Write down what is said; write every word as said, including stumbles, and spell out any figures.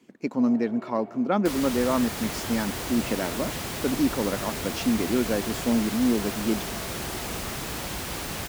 ekonomilerini kalkındıran ve buna devam etmek isteyen ülkeler var. Tabii ilk olarak akla Çin geliyor. Özellikle son yirmi yıldaki